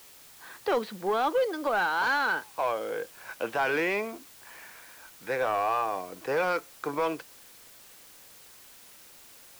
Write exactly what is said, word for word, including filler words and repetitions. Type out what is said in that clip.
너 여기서 뭐 하고 있는 거야? 어, 달링, 내가 내가 금방